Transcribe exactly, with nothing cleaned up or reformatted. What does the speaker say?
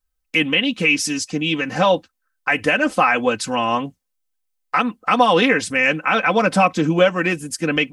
in many cases can even help identify what's wrong, I'm I'm all ears, man. I, I want to talk to whoever it is that's going to make